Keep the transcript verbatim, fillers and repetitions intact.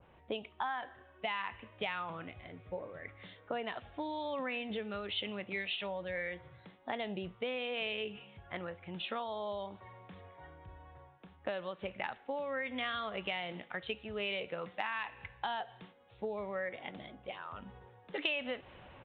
Think up, back, down, and forward. Going that full range of motion with your shoulders. Let them be big and with control. Good, we'll take that forward now. Again, articulate it, go back, up, forward, and then down. It's okay if it